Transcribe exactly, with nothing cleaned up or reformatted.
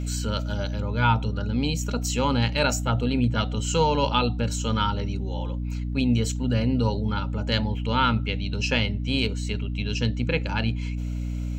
eh, erogato dall'amministrazione era stato limitato solo al personale di ruolo, quindi escludendo una platea molto ampia di docenti, ossia tutti i docenti precari,